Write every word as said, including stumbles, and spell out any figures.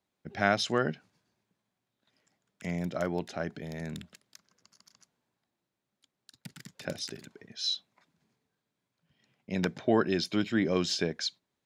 my password, and I will type in test database. And the port is three three zero six